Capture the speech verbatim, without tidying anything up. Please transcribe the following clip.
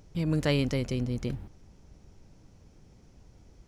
เฮ้ยมึงใจเย็นใจเย็นใจเย็น